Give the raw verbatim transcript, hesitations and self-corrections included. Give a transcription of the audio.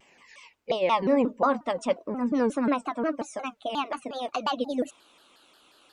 E non importa, cioè non, non sono mai stata una persona che andasse negli alberghi di lusso.